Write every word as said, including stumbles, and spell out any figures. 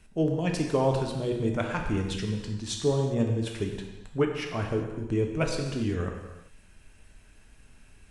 Almighty God has made me the happy instrument in destroying the enemy's fleet, which I hope will be a blessing to Europe.